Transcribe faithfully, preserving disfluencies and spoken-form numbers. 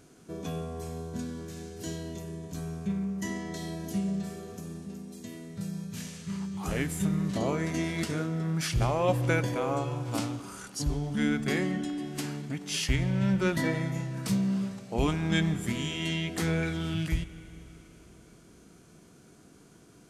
Elfenbeugem Schlaf der Dach, zugedeckt mit Schindeln und in Wiege